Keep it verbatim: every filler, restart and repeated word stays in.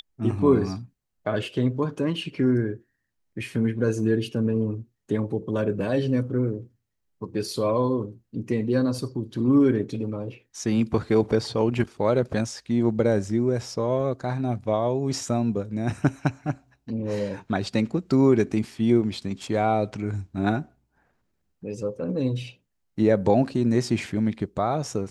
E, pô, Aham. acho que é importante que o- os filmes brasileiros também tenham popularidade, né, pro, o pessoal entender a nossa cultura e tudo mais. Sim, porque o pessoal de fora pensa que o Brasil é só carnaval e samba, né? É, Mas tem cultura, tem filmes, tem teatro, né? exatamente. E é bom que nesses filmes que passa,